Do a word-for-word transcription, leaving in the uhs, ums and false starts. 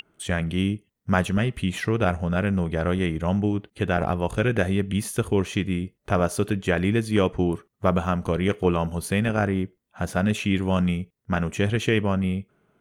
جنگی مجمعی پیشرو در هنر نوگرای ایران بود که در اواخر دهه بیست خورشیدی توسط جلیل ضیاپور و به همکاری غلام حسین غریب، حسن شیروانی، منوچهر شیبانی